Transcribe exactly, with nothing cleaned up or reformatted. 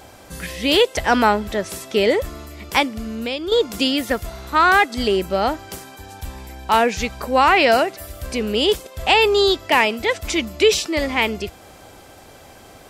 great amount of skill and many days of hard labor are required to make any kind of traditional handicraft.